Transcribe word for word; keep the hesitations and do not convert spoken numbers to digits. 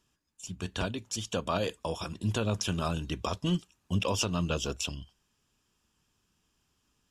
Sie beteiligt sich dabei auch an internationalen Debatten und Auseinandersetzungen.